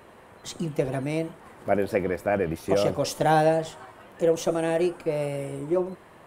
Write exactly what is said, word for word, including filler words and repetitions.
íntegrament. Van segrestar edicions. O seqüestrades. Era un setmanari que jo